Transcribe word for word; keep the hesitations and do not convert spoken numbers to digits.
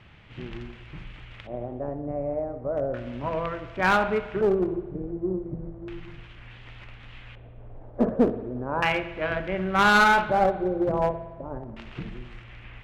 and I never more shall be true to you. United in love as we all find.